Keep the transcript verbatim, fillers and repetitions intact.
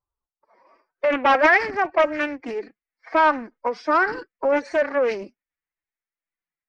El badall no pot mentir: fam o son o ésser roí.